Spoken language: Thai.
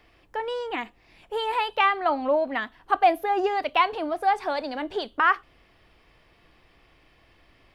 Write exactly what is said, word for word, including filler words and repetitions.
ก็นี่ไงพี่ให้แก้มลงรูปนะพอเป็นเสื้อยืดแต่แก้มพิมพ์ว่าเสื้อเชิ้ตอย่างเงี้ยมันผิดปะ